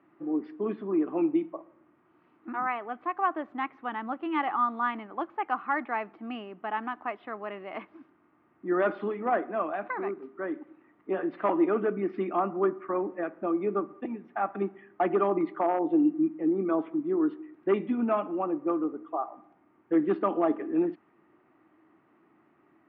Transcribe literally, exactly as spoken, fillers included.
exclusively at Home Depot. All right, let's talk about this next one. I'm looking at it online, and it looks like a hard drive to me, but I'm not quite sure what it is. You're absolutely right. No, absolutely. Perfect. Great. Yeah, it's called the O W C Envoy Pro F. No, you know, the thing that's happening, I get all these calls and, and emails from viewers. They do not want to go to the cloud. They just don't like it. And it's